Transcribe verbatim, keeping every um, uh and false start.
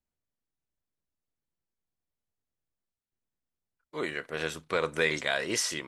Uy, yo empecé súper delgadísimo.